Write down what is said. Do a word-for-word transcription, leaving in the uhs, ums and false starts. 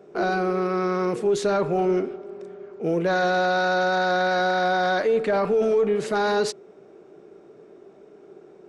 أنفسهم أولئك هم الفاسقون.